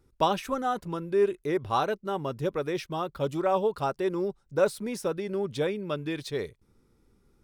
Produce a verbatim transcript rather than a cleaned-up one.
પાર્શ્વનાથ મંદિર એ ભારતના મધ્ય પ્રદેશમાં ખજુરાહો ખાતેનું દસમી સદીનું જૈન મંદિર છે.